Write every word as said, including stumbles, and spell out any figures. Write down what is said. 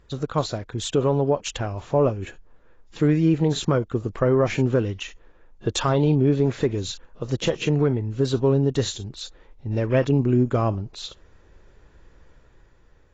of the Cossack who stood on the watchtower followed, through the evening smoke of the pro-Russian village, the tiny moving figures of the Chechen women visible in the distance in their red and blue garments.